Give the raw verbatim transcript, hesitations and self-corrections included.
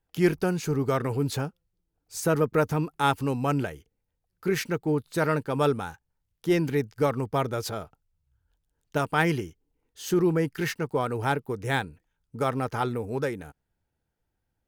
कीर्तन सुरु गर्नुहुन्छ, सर्वप्रथम आफ्नो मनलाई कृष्णको चरणकमलमा केन्द्रित गर्नुपर्दछ। तपाईँले सुरुमै कृष्णको अनुहारको ध्यान गर्न थाल्नु हुँदैन।